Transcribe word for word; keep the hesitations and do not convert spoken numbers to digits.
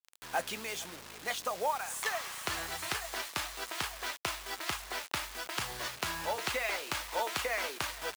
Aqui mesmo, nesta hora. Ok, ok.